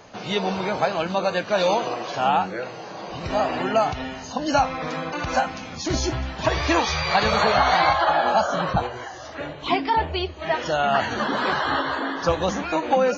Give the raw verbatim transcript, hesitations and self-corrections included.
비의 몸무게가 과연 얼마가 될까요? 자, 비가 올라섭니다. 자, 칠십팔 킬로그램. 가져도 소용없습니다. 맞습니다. 발가락도 있다. 자, 저것은 또 뭐예요?